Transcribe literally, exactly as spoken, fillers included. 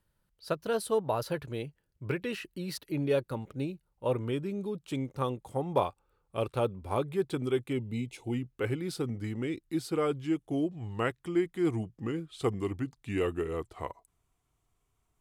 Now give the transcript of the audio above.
सत्रह सौ बासठ में ब्रिटिश ईस्ट इंडिया कंपनी और मेदिंगु चिंगथांग अर्थात् भाग्यचंद्र के बीच हुई पहली संधि में इस राज्य को मेक्ले के रूप में संदर्भित किया गया था।